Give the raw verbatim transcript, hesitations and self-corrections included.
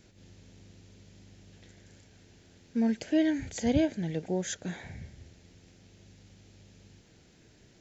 мультфильм царевна лягушка